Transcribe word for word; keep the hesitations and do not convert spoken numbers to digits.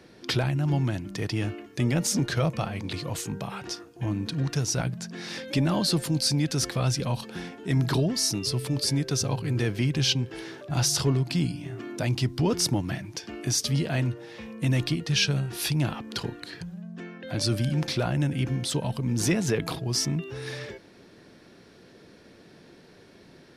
Kleiner Moment, der dir den ganzen Körper eigentlich offenbart. Und Uta sagt, genauso funktioniert das quasi auch im Großen, so funktioniert das auch in der vedischen Astrologie. Dein Geburtsmoment ist wie ein energetischer Fingerabdruck. Also wie im Kleinen, ebenso auch im sehr, sehr Großen.